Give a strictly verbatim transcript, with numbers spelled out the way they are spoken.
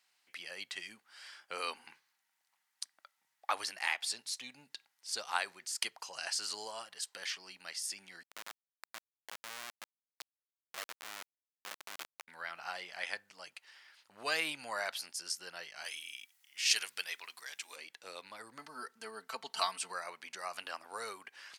G P A too. Um, I was an absent student, so I would skip classes a lot, especially my senior around. I, I had, like, way more absences than I, I should have been able to graduate. Um, I remember there were a couple times where I would be driving down the road,